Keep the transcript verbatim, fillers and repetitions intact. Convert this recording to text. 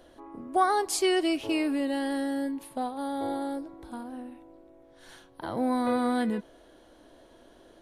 Want you to hear it and fall apart. I wanna